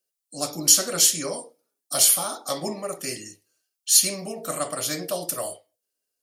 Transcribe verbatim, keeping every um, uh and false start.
La consagració es fa amb un martell, símbol que representa el tro.